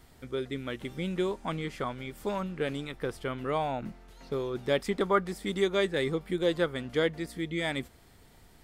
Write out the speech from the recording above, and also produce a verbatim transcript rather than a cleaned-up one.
enable the multi-window on your Xiaomi phone running a custom ROM. So that's it about this video guys. I hope you guys have enjoyed this video, and if